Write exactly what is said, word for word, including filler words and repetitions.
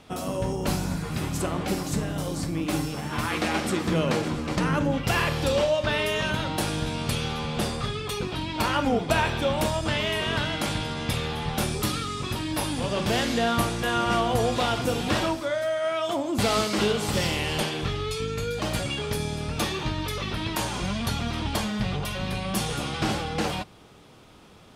Oh, something tells me I got to go. I'm a backdoor man. I'm a backdoor man. Well, the men don't know, but the little girls understand.